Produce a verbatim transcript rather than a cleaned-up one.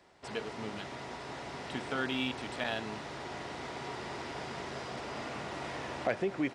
It's a bit with movement. two thirty, two ten. I think we've